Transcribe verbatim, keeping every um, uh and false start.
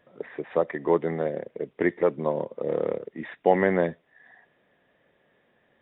se svake godine prikladno ispomene